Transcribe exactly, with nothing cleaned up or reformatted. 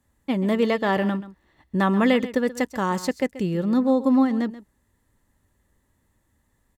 എണ്ണവില കാരണം നമ്മൾ എടുത്തു വെച്ച കാശൊക്കെ തീർന്നു പോകുമോ എന്ന്